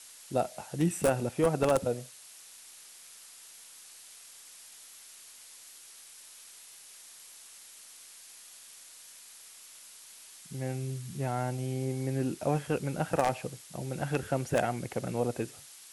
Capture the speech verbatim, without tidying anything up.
لا دي سهلة، في واحدة بقى تانية. من يعني من الأواخر، من آخر عشرة أو من آخر خمسة يا عم كمان ولا تزعل.